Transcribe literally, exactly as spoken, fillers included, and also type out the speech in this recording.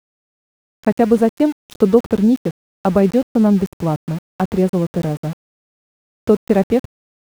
Хотя бы за тем, что доктор Никис обойдется нам бесплатно, отрезала Тереза. Тот терапевт,